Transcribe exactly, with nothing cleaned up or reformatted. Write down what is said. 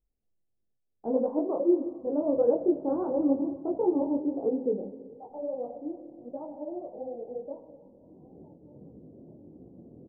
انا بحبه قوي، بس لما جربت الصراحه انا ما كنتش فاكره ان هو بسيط قوي كده. لا هو لطيف وطعمه حلو و- وتحفه.